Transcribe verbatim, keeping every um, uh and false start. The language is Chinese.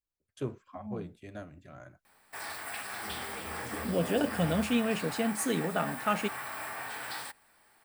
政府还会接难民进来呢？我觉得可能是因为，首先自由党它是